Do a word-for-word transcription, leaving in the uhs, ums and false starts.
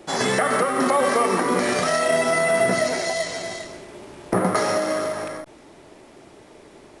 Captain Malcolm!